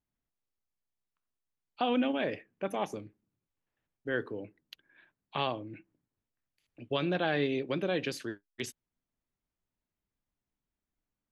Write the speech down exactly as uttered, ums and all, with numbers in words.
Oh, no way. That's awesome. Very cool. Um, one that I one that I just re recently